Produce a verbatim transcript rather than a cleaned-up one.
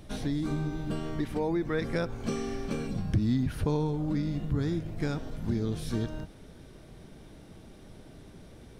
See, before we break up, before we break up, we'll sit